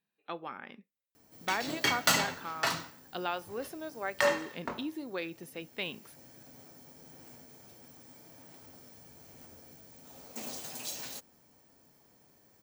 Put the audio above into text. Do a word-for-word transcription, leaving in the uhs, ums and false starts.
a wine. buy me a coffee dot com allows listeners like you an easy way to say thanks.